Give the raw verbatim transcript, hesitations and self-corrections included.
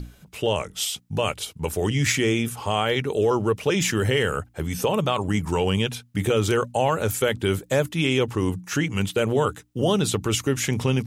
Plugs. But before you shave, hide, or replace your hair, have you thought about regrowing it? Because there are effective F D A-approved treatments that work. One is a prescription clinically